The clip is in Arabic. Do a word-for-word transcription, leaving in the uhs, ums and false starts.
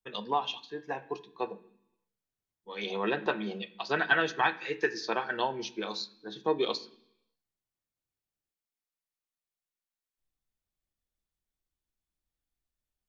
من اضلاع شخصيه لاعب كره القدم. يعني ولا انت يعني اصل انا انا مش معاك في حته الصراحه ان هو مش بيأثر، انا شايف هو بيأثر.